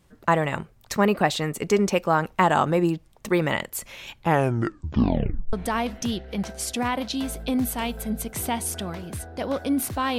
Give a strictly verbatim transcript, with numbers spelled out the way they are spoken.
I don't know, twenty questions. It didn't take long at all, maybe three minutes. And we'll dive deep into the strategies, insights, and success stories that will inspire